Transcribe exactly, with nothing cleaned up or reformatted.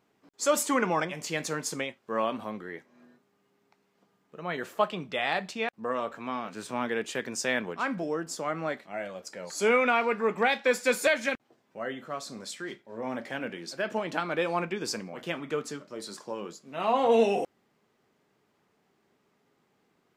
So it's two in the morning, and Tien turns to me. Bro, I'm hungry. What am I, your fucking dad, Tien? Bro, come on. Just wanna get a chicken sandwich. I'm bored, so I'm like, alright, let's go. Soon I would regret this decision! Why are you crossing the street? We're going to Kennedy's. At that point in time, I didn't want to do this anymore. Why can't we go to? The place is closed. No!